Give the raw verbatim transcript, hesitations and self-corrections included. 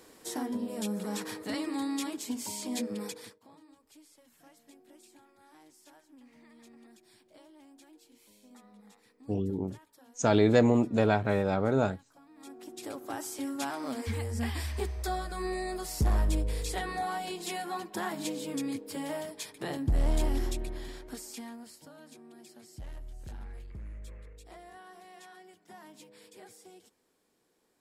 Saliva, vem mamãe te ensina como que cê faz pra impressionar essas meninas. Elegante fina. Salir de, de la realidad, ¿verdad? Como que teu passe valoriza. E todo mundo sabe, cê morre de vontade de me ter, bebê. Você é gostoso, mas só serve pra mim. É a realidade, eu sei que